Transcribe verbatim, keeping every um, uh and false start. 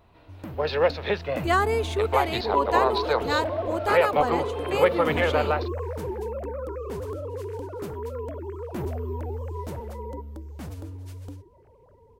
Where's the rest of his gang? ત્યારે શૂટરે પોતાનું હથિયાર પોતાના પર જ ફેરવ્યું.